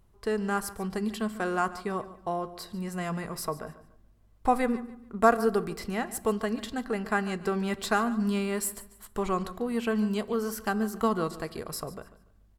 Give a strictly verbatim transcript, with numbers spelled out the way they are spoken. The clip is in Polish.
na spontaniczne fellatio od nieznajomej osoby. Powiem bardzo dobitnie, spontaniczne klękanie do miecza nie jest w porządku, jeżeli nie uzyskamy zgody od takiej osoby.